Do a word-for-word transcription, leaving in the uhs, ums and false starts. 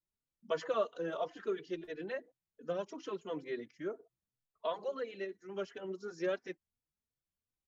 Başka e, Afrika ülkelerine daha çok çalışmamız gerekiyor. Angola ile Cumhurbaşkanımızın ziyaret